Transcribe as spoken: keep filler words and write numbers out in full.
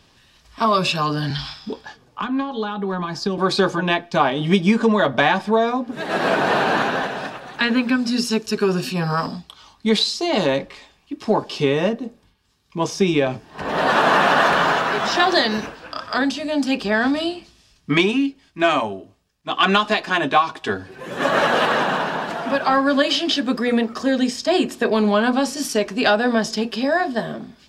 Hello, Sheldon. Well, I'm not allowed to wear my Silver Surfer necktie. You, you can wear a bathrobe? I think I'm too sick to go to the funeral. You're sick? You poor kid. We'll see ya. Sheldon, aren't you gonna take care of me? Me? No. No, I'm not that kind of doctor. But our relationship agreement clearly states that when one of us is sick, the other must take care of them.